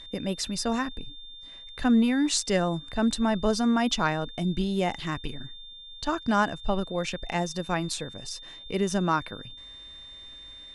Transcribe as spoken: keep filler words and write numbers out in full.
It makes me so happy. Come nearer still, come to my bosom, my child, and be yet happier. Talk not of public worship as divine service. It is a mockery.